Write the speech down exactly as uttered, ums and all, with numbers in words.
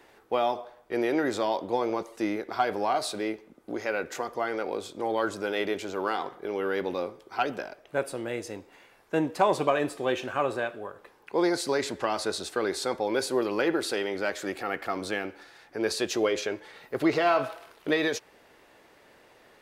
Well, in the end result, going with the high velocity, we had a trunk line that was no larger than eight inches around, and we were able to hide that. That's amazing. Then tell us about installation. How does that work? Well, the installation process is fairly simple, and this is where the labor savings actually kind of comes in in this situation. If we have an eight inch